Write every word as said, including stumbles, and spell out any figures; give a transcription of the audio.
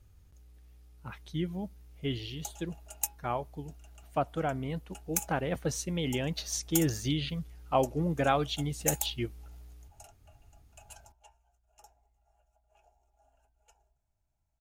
arquivo, registro, cálculo, faturamento ou tarefas semelhantes que exigem algum grau de iniciativa.